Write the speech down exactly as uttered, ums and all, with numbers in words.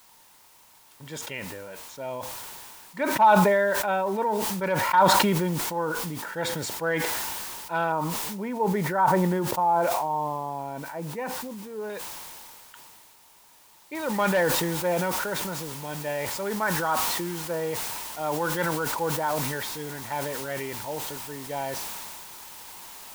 Just can't do it. So, good pod there. A uh, little bit of housekeeping for the Christmas break. Um, we will be dropping a new pod on, I guess we'll do it either Monday or Tuesday. I know Christmas is Monday, so we might drop Tuesday. Uh, we're going to record that one here soon and have it ready and holstered for you guys.